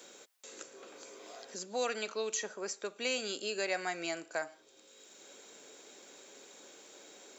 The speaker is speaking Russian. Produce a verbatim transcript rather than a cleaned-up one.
сборник лучших выступлений игоря маменко